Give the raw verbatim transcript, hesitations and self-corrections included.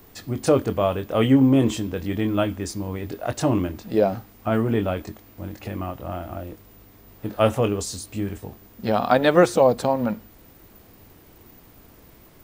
We talked about it, or you mentioned that you didn't like this movie, Atonement. Yeah. I really liked it when it came out. I I, it, I thought it was just beautiful. Yeah, I never saw Atonement.